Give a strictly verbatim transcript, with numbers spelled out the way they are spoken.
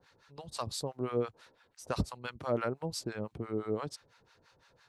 Non, ça ressemble, heu, ça ressemble même pas à l'allemand, c'est un peu ouais, c